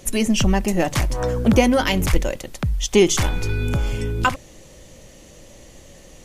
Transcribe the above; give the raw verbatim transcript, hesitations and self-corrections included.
Wesen schon mal gehört hat und der nur eins bedeutet: Stillstand.